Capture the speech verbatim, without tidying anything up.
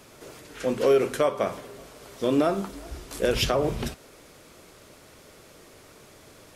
und eure Körper, sondern er schaut